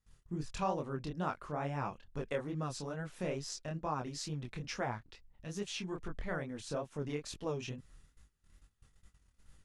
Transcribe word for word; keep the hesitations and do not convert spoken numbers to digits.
Ruth Tolliver did not cry out, but every muscle in her face and body seemed to contract, as if she were preparing herself for the explosion.